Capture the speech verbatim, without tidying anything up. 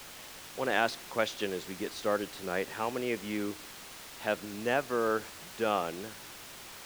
I want to ask a question as we get started tonight. How many of you have never done